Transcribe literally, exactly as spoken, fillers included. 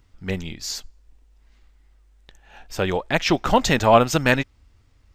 menus. So your actual content items are managed